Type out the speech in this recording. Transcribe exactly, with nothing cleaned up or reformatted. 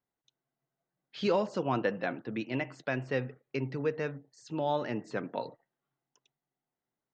He also wanted them to be inexpensive, intuitive, small, and simple.